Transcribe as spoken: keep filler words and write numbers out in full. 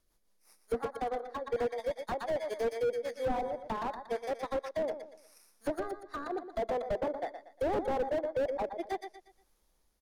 Surat अवस्था दिले अड्डे दिले जियाने ताप देने पहुंचते वहाँ स्थान बदल बदल कर दो दर्जन से अधिक